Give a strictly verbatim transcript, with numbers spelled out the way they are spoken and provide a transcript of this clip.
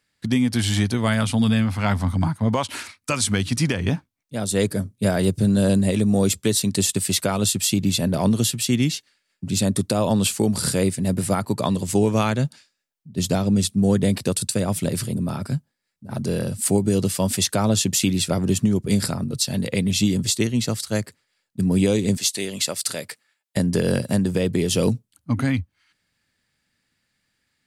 dingen tussen zitten waar je als ondernemer gebruik van kan maken. Maar Bas, dat is een beetje het idee, hè? Ja, zeker. Ja, je hebt een, een hele mooie splitsing tussen de fiscale subsidies en de andere subsidies. Die zijn totaal anders vormgegeven en hebben vaak ook andere voorwaarden. Dus daarom is het mooi, denk ik, dat we twee afleveringen maken. Nou, de voorbeelden van fiscale subsidies waar we dus nu op ingaan, dat zijn de energie-investeringsaftrek, de milieu-investeringsaftrek en de, en de W B S O. Oké. Okay.